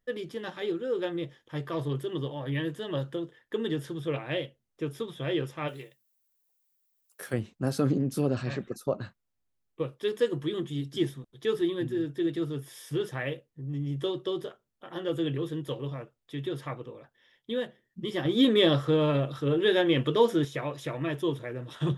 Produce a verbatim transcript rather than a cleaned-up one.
这里竟然还有热干面，他还告诉我这么多哦，原来这么都根本就吃不出来，就吃不出来有差别。可以，那说明做的还是不错的。不，这这个不用技技术，就是因为这这个就是食材，你你都都在按照这个流程走的话，就就差不多了。因为你想意面和和热干面不都是小小麦做出来的吗？